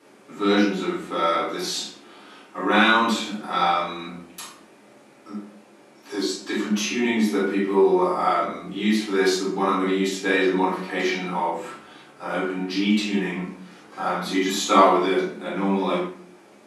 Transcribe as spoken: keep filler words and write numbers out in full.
versions of uh, this around. Um, there's different tunings that people um, use for this. The one I'm going to use today is a modification of uh, open G tuning. Um, so you just start with a, a normal